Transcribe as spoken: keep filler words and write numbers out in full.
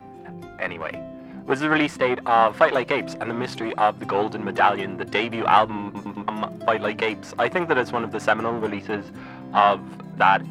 Anyway, was the release date of Fight Like Apes and the Mystery of the Golden Medallion, the debut album Fight Like Apes. I think that it's one of the seminal releases of that